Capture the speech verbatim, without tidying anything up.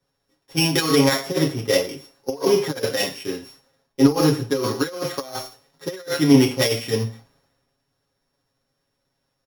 team building activity days, or eco-adventures, in order to build real trust, clearer communication,